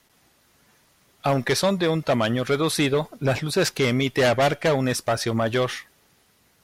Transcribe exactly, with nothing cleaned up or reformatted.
Aunque son de un tamaño reducido, las luces que emite abarca un espacio mayor.